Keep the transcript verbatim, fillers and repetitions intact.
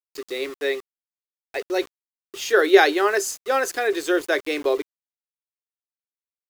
to Dame thing. I, like, sure, yeah, Giannis, Giannis kind of deserves that game ball.